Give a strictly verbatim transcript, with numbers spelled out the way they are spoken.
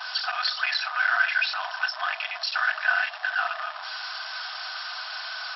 Suppose please familiarize yourself with my Getting Started guide and how to move.